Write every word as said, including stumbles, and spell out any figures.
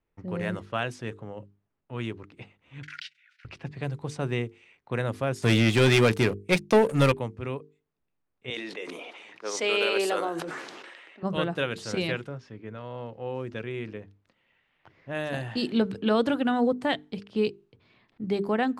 un coreano Mm, falso y es como, oye, ¿por qué? ¿Por qué estás pegando cosas de coreano falso? Y yo digo al tiro, esto no lo compró el Denny, lo compró otra sí, lo persona. compro. Lo compro la- Otra persona, sí. ¿cierto? Así que no, uy, terrible. Ah, Y lo, lo otro que no me gusta es que decoran